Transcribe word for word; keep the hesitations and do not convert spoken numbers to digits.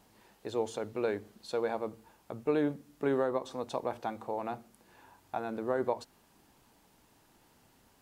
is also blue. So we have a, a blue, blue Robox on the top left-hand corner, and then the Robox